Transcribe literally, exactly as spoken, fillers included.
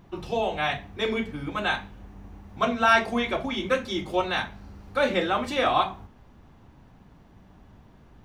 โทษไงในมือถือมันอ่ะมันไลน์คุยกับผู้หญิงตั้งกี่คนน่ะก็เห็นแล้วไม่ใช่เหรอ